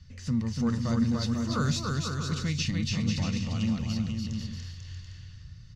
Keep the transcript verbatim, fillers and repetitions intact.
Some forty-five minutes first, which may change how the body